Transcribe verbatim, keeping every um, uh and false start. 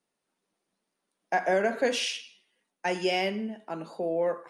A oireachais, a dhéan an chóir